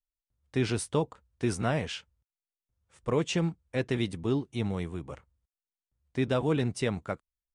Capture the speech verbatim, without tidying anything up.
Ты жесток, ты знаешь. Впрочем, это ведь был и мой выбор. Ты доволен тем, как